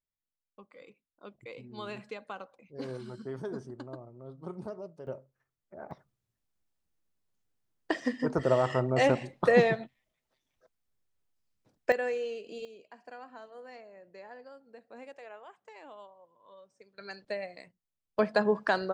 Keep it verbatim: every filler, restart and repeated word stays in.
Ok, ok, Sí, modestia aparte. es lo que iba a decir, no, no es por nada, pero ah, cuesta trabajo no hacerlo. Este, pero ¿y, y has trabajado de, de algo después de que te graduaste o, o simplemente o estás buscando